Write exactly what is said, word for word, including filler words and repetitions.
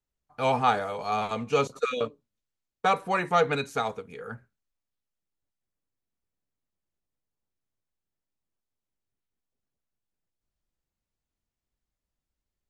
Ohio. Um, just uh, about forty-five minutes south of here.